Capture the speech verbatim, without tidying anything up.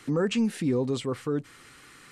Emerging field is referred